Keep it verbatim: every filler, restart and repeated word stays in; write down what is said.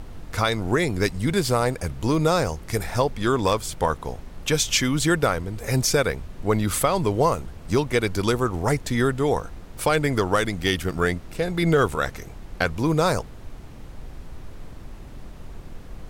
Kind ring that you design at Blue Nile can help your love sparkle. Just choose your diamond and setting. When you've found the one, you'll get it delivered right to your door. Finding the right engagement ring can be nerve-wracking. At Blue Nile,